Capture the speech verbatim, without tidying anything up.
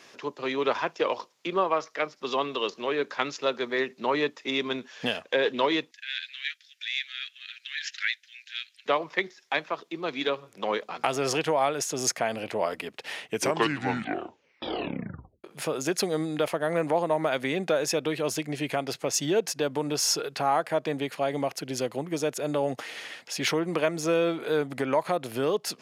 Legislaturperiode hat ja auch immer was ganz Besonderes. Neue Kanzler gewählt, neue Themen, ja. äh, neue, äh, neue Probleme, neue Streitpunkte. Darum fängt es einfach immer wieder neu an. Also das Ritual ist, dass es kein Ritual gibt. Jetzt haben Sie die Sitzung in der vergangenen Woche nochmal erwähnt. Da ist ja durchaus Signifikantes passiert. Der Bundestag hat den Weg freigemacht zu dieser Grundgesetzänderung, dass die Schuldenbremse äh, gelockert wird.